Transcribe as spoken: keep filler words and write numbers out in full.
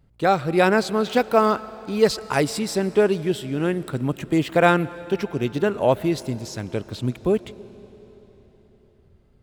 کیٛاہ ہرٔیانہ ہس مَنٛز چھا کانٛہہ E S I C centre یُس یوٗنٲنی خدمت چھُ پیش کران تہٕ چھکھ ریٖجنَل آفِس تِہنٛدِ سینٹر قٕسمٕکۍ پٲٹھۍ؟